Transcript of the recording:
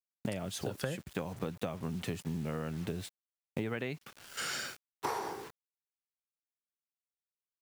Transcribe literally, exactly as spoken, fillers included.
Yeah, I just watched Are you ready?